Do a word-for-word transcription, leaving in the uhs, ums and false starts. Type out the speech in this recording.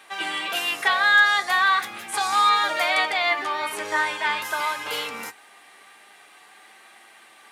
いいからそれでもスカイライトに